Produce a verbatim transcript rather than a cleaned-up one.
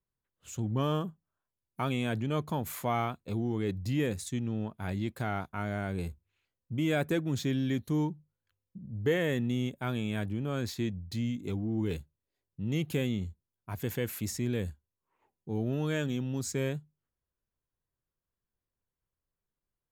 ṣùgbọ́n arìnrìn-àjò náà kàn fa ẹ̀wù rẹ̀ díẹ̀ sínú àyíká ara rẹ̀. Bí atẹ́gùn ṣe le tó bẹ́ẹ̀ ni arìnrìn-àjò náà ṣe di ẹ̀wù rẹ̀. Níkẹyìn afẹ́fẹ́ fi sílẹ̀. Òun rẹ́rìn-ín músẹ́.